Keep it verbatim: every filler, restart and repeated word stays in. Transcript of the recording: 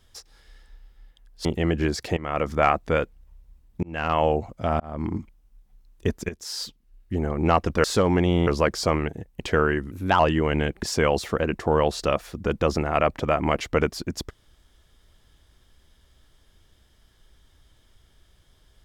Some images came out of that that now um, it's it's you know not that there's so many. There's like some monetary value in it, sales for editorial stuff that doesn't add up to that much, but it's it's.